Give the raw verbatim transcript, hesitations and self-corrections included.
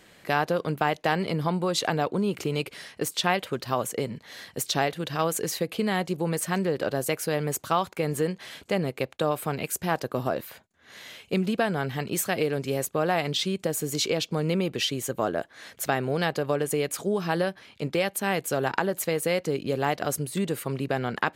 Gerade und weit dann in Homburg an der Uniklinik ist Childhood House in. Das Childhood House ist für Kinder, die wo misshandelt oder sexuell missbraucht gern sind, denne gibt da von Experte geholfen. Im Libanon haben Israel und die Hezbollah entschieden, dass sie sich erstmal nimmer beschießen wolle. Zwei Monate wolle sie jetzt Ruhe halle. In der Zeit solle alle zwei Seiten ihr Leid aus dem Süden vom Libanon ab